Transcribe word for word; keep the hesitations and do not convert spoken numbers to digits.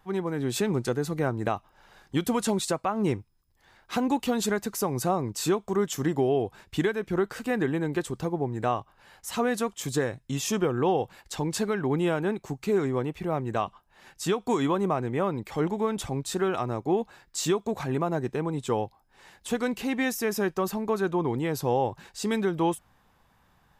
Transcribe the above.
분이 보내주신 문자들 소개합니다. 유튜브 청취자 빵님. 한국 현실의 특성상 지역구를 줄이고 비례대표를 크게 늘리는 게 좋다고 봅니다. 사회적 주제, 이슈별로 정책을 논의하는 국회의원이 필요합니다. 지역구 의원이 많으면 결국은 정치를 안 하고 지역구 관리만 하기 때문이죠. 최근 케이비에스에서 했던 선거제도 논의에서 시민들도